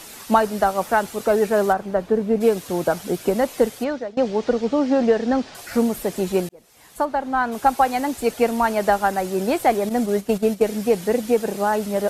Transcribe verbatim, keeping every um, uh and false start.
Майдындағы Франкфурт әуежайларында дүрбелең туды. Өйткені тіркеу және отырғызу жүйелерінің жұмысы тежелген. Салдарынан компанияның тек Германияда ғана емес, әлемнің өзге елдерінде бірде-бір лайнері